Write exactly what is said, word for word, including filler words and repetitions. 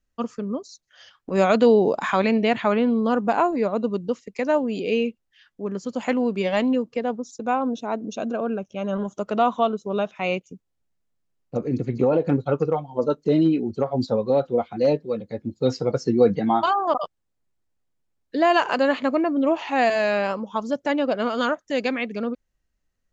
نار في النص، ويقعدوا حوالين داير حوالين النار بقى، ويقعدوا بالدف كده وايه، واللي صوته حلو وبيغني وكده. بص بقى، مش عاد مش قادره اقول لك يعني، انا مفتقداها خالص والله في حياتي. طب انتوا في الجواله كانوا بيخلوكوا تروحوا محافظات تاني وتروحوا مسابقات ورحلات، ولا كانت مقتصره بس جوه الجامعه؟ اه، لا لا، ده احنا كنا بنروح آه، محافظات تانية. انا أنا رحت جامعة جنوب